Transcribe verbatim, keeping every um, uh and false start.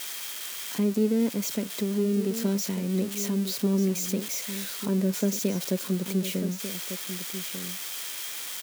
I didn't expect to win because I made some small mistakes on the first day of the competition.